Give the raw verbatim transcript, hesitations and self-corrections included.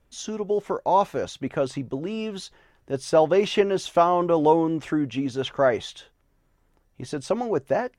suitable for office because he believes that salvation is found alone through Jesus Christ. He said, someone with that